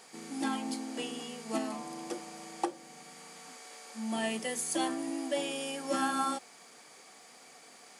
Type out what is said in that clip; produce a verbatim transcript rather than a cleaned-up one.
night be well. May the sun be well.